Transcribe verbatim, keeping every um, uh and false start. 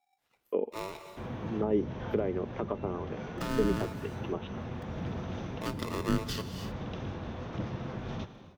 とないくらいの高さなので、背に立ってきました。